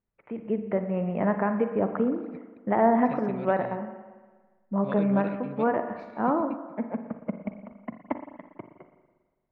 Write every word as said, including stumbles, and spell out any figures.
كتير جدا يعني، انا كان عندي في يقين لا انا هاكل كلت الورقة. الورقة. ما هو اه كان الورقة ملفوف بالبيض. ورقة اه.